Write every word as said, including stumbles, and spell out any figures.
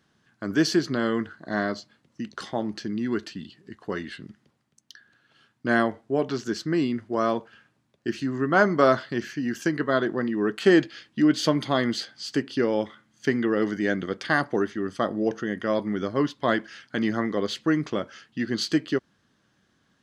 And this is known as the continuity equation. Now, what does this mean? Well, if you remember, if you think about it when you were a kid, you would sometimes stick your finger over the end of a tap, or if you were in fact watering a garden with a hose pipe and you haven't got a sprinkler, you can stick your